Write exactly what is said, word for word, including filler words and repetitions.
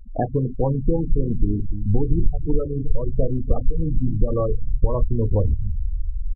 এখন পঞ্চম শ্রেণীতে বধূ ঠাকুরানীর সরকারি প্রাথমিক বিদ্যালয় পড়াশুনো করে।